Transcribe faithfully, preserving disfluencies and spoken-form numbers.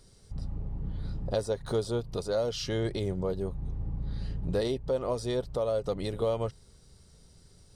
Ezek között az első én vagyok, de éppen azért találtam irgalmas